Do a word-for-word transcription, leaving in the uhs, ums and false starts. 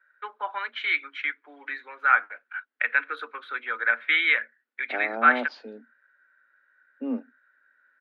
do povo antigo, tipo Luiz Gonzaga. É tanto que eu sou professor de geografia, eu utilizo ah, bastante. Sim. Hum.